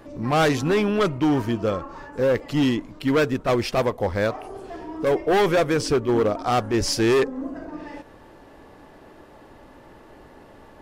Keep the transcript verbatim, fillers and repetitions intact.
mas nenhuma dúvida é que, que o edital estava correto. Então, houve a vencedora A B C,